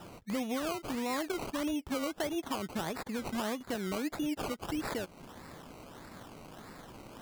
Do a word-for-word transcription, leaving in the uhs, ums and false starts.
The world's longest running pillow fighting contest was held from nineteen sixty-six.